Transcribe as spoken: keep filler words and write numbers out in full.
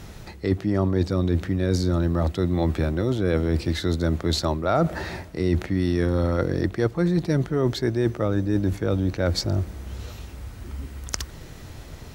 Et puis en mettant des punaises dans les marteaux de mon piano, j'avais quelque chose d'un peu semblable. Et puis, euh, et puis après, j'étais un peu obsédé par l'idée de faire du clavecin.